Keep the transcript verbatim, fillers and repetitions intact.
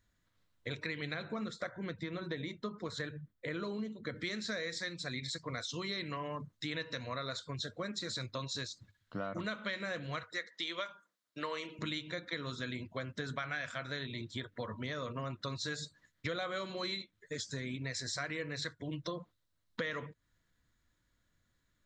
El criminal cuando está cometiendo el delito, pues él, él lo único que piensa es en salirse con la suya y no tiene temor a las consecuencias. Entonces, claro, una pena de muerte activa no implica que los delincuentes van a dejar de delinquir por miedo, ¿no? Entonces, yo la veo muy este, innecesaria en ese punto, pero